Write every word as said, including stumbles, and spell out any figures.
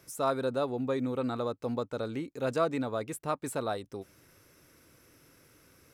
ಸಾವಿರದ ಒಂಬೈನೂರ ನಲವತ್ತೊಂಬತ್ತರಲ್ಲಿ ರಜಾದಿನವಾಗಿ ಸ್ಥಾಪಿಸಲಾಯಿತು.